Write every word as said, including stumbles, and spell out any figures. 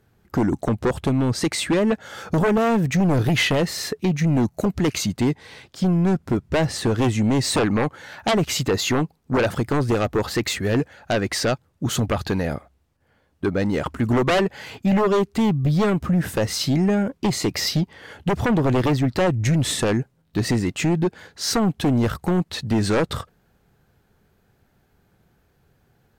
que le comportement sexuel relève d'une richesse et d'une complexité qui ne peut pas se résumer seulement à l'excitation ou à la fréquence des rapports sexuels avec sa ou son partenaire. De manière plus globale, il aurait été bien plus facile et sexy de prendre les résultats d'une seule de ces études sans tenir compte des autres,